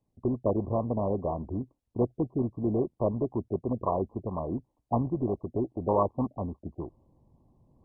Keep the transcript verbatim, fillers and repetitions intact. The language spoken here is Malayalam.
ിൽ പരിഭ്രാന്തനായ ഗാന്ധി രക്തച്ചൊരിച്ചിലിലെ തന്റെ കുറ്റത്തിന് പ്രായശ്ചിത്തമായി അഞ്ചു ദിവസത്തെ ഉപവാസം അനുഷ്ഠിച്ചു.